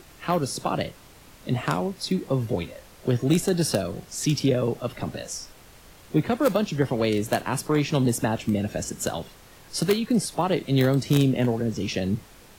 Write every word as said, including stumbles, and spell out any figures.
how to spot it, and how to avoid it with Lisa Dassault, C T O of Compass. We cover a bunch of different ways that aspirational mismatch manifests itself so that you can spot it in your own team and organization,